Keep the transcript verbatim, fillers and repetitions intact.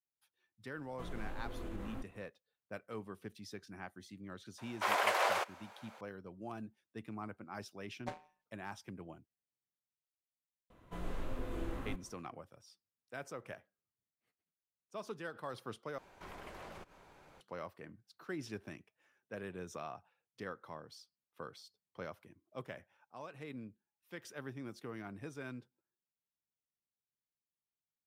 Darren Waller is going to absolutely need to hit that over fifty-six and a half receiving yards because he is the X factor, the key player, the one they can line up in isolation and ask him to win. Hayden's still not with us. That's okay. It's also Derek Carr's first playoff playoff game. It's crazy to think that it is uh, Derek Carr's first playoff game. Okay, I'll let Hayden fix everything that's going on his end.